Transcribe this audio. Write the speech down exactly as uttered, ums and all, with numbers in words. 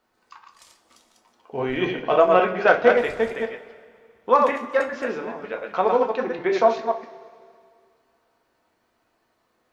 Oy, adamların güzel. Tek tek tek tek. Ulan teknik gelmesenize lan. Kalabalık geldik. beş altı